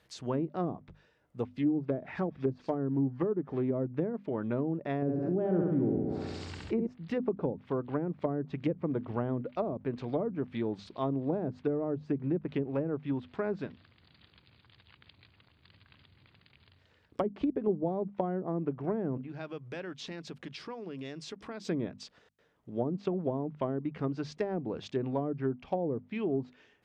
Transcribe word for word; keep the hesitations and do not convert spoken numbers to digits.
its way up. The fuels that help this fire move vertically are therefore known as ladder fuels. It's difficult for a ground fire to get from the ground up into larger fuels unless there are significant ladder fuels present. By keeping a wildfire on the ground, you have a better chance of controlling and suppressing it. Once a wildfire becomes established in larger, taller fuels,